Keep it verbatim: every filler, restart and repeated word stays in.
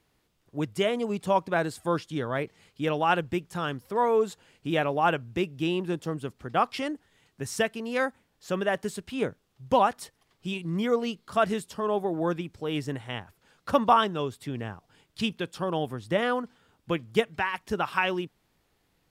With Daniel, we talked about his first year, right? He had a lot of big-time throws. He had a lot of big games in terms of production. The second year, some of that disappeared. But he nearly cut his turnover-worthy plays in half. Combine those two now. Keep the turnovers down, but get back to the highly